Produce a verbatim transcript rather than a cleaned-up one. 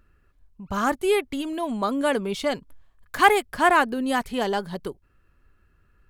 ભારતીય ટીમનું મંગળ મિશન ખરેખર આ દુનિયાથી અલગ હતું!